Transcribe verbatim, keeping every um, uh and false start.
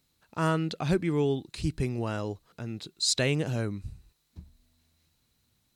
And I hope you're all keeping well and staying at home.